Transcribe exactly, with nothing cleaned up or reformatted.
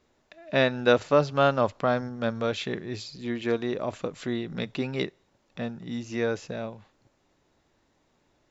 and the first month of Prime membership is usually offered free making IT an easier sell